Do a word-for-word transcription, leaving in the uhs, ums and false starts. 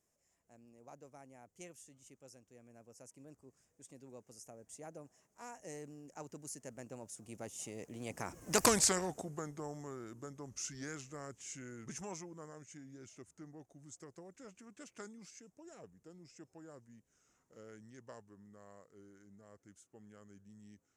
ładowania. Pierwszy dzisiaj prezentujemy na wrocławskim rynku, już niedługo pozostałe przyjadą, a autobusy te będą obsługiwać linię K. Do końca roku będą, będą przyjeżdżać, być może uda nam się jeszcze w tym roku wystartować, chociaż ten już się pojawi, ten już się pojawi niebawem na, na tej wspomnianej linii